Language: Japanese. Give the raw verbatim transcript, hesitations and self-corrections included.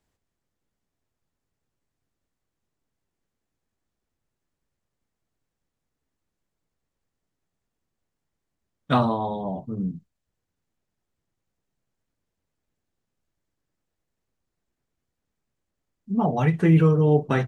ああ、うん。まあ割といろいろ媒